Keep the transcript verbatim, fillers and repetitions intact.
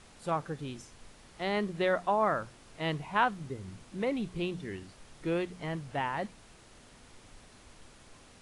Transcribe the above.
Socrates: And there are, and have been, many painters, good and bad?